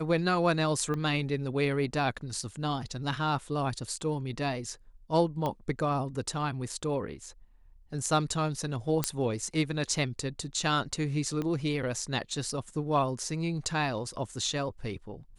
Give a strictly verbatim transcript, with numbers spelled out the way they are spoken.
When no one else remained in the weary darkness of night and the half-light of stormy days, Old Mok beguiled the time with stories, and sometimes in a hoarse voice even attempted to chant to his little hearer snatches of the wild singing tales of the Shell People.